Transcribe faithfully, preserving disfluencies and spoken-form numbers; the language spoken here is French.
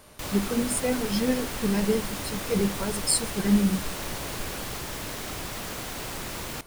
Le commissaire juge que Madère, sur québécoise, souffre d'anémie.